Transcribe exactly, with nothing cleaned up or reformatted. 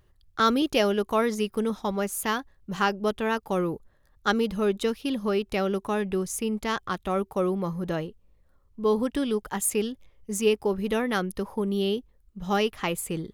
আমি তেওঁলোকৰ যিকোনো সমস্যা ভাগ বতৰা কৰোঁ, আমি ধৈৰ্যশীল হৈ তেওঁলোকৰ দুঃচিন্তা আঁতৰ কৰোঁ মহোদয়। বহুতো লোক আছিল যিয়ে ক'ভিডৰ নামটো শুনিয়েই ভয় খাইছিল।